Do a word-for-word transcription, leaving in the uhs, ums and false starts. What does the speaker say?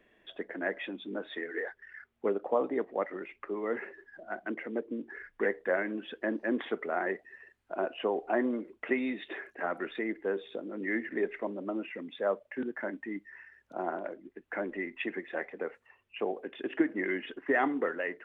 connections in this area where the quality of water is poor, uh, intermittent breakdowns in, in supply. Uh, so I'm pleased to have received this, and unusually it's from the Minister himself to the county, uh, county Chief Executive. So it's, it's good news. It's the amber light